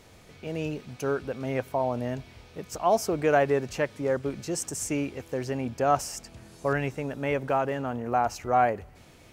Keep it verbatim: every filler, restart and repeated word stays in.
any dirt that may have fallen in. It's also a good idea to check the air boot just to see if there's any dust or anything that may have got in on your last ride.